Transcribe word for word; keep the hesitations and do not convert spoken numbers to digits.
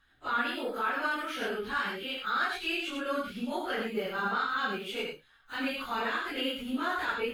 પાણી ઉકાળવાનું શરૂ થાય કે આંચ કે ચૂલો ધીમો કરી દેવામાં આવે છે અને ખોરાકને ધીમા તાપે